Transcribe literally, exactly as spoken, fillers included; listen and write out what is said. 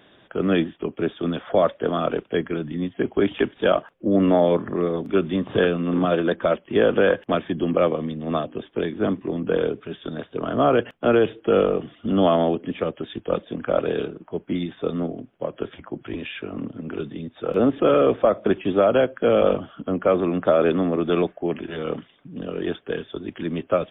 că nu există o presiune foarte mare pe grădinițe, cu excepția unor grădinițe în marile cartiere, cum ar fi Dumbrava Minunată, spre exemplu, unde presiunea este mai mare. În rest, nu am avut niciodată situații în care copiii să nu poată fi cuprinși în, în grădiniță. Însă fac precizarea că în cazul în care numărul de locuri este, să zic, limitat